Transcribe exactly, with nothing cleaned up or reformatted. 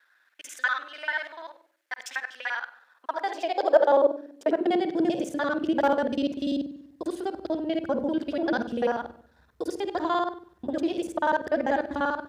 इस्लाम की लायक हो, अच्छा किया। मगर ये तो बताओ, जब मैंने तुम्हें इस्लाम की दावत दी थी उस वक्त तुमने कबूल क्यों ना किया? उसने कहा मुझे इस बात का डर था